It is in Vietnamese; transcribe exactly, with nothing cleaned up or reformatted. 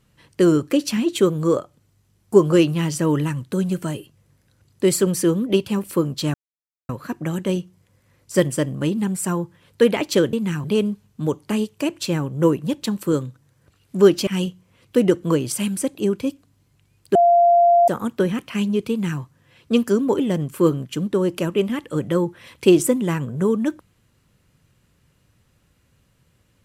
từ cái trái chuồng ngựa của người nhà giàu làng tôi như vậy. Tôi sung sướng đi theo phường trèo khắp đó đây. Dần dần mấy năm sau, tôi đã trở nên nào nên một tay kép trèo nổi nhất trong phường. Vừa trèo hay, tôi được người xem rất yêu thích. Tôi rõ tôi hát hay như thế nào, nhưng cứ mỗi lần phường chúng tôi kéo đến hát ở đâu thì dân làng nô nức